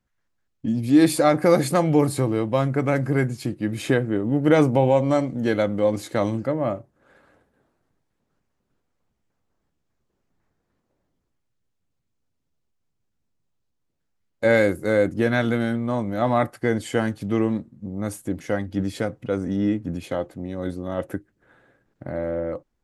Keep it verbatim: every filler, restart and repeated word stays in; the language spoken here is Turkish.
Bir işte arkadaştan borç alıyor. Bankadan kredi çekiyor. Bir şey yapıyor. Bu biraz babamdan gelen bir alışkanlık ama. Evet, evet, genelde memnun olmuyor ama artık hani şu anki durum nasıl diyeyim, şu an gidişat biraz iyi, gidişatım iyi, o yüzden artık